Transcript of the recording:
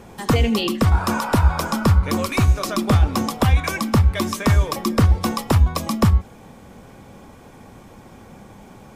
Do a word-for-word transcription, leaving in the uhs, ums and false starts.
Hacer mix. ¡Qué bonito San Juan! ¡Pairún, Caicedo!